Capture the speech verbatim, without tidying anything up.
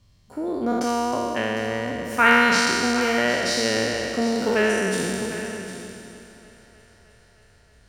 no to e, fajnie, jeśli umie się komunikować z ludźmi.